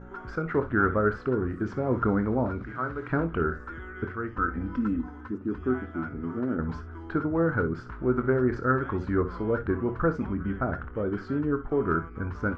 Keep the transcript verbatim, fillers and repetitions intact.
Central fear of our story is now going along behind the counter. The draper, indeed, with your purchases in his arms, to the warehouse, where the various articles you have selected will presently be packed by the senior porter and sent